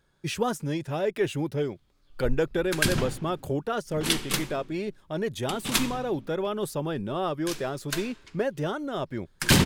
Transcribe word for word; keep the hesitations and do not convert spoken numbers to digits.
વિશ્વાસ નહીં થાય કે શું થયું! કંડક્ટરે મને બસમાં ખોટા સ્થળની ટિકિટ આપી અને જ્યાં સુધી મારા ઉતરવાનો સમય ન આવ્યો ત્યાં સુધી મેં ધ્યાન ન આપ્યું.